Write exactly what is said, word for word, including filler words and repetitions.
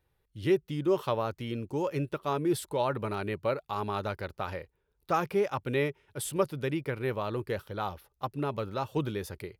یہ تینوں خواتین کو انتقامی اسکواڈ بنانے پر آمادہ کرتا ہے تاکہ اپنے عصمت دری کرنے والوں کے خلاف اپنا بدلہ خود لے سکے۔